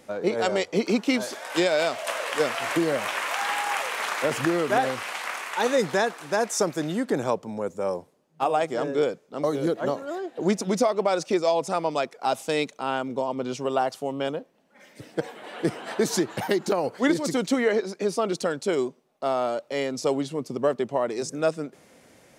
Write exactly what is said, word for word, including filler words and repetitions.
Uh, he, yeah. I mean, he, he keeps, uh, yeah, yeah, yeah. Yeah. That's good, that, man. I think that that's something you can help him with, though. I like it. I'm good. I'm oh, good. Are no. you really? We, we talk about his kids all the time. I'm like, I think I'm going, I'm going to just relax for a minute. Hey, Tone. We just went to a two-year, his, his son just turned two, uh, and so we just went to the birthday party. It's nothing,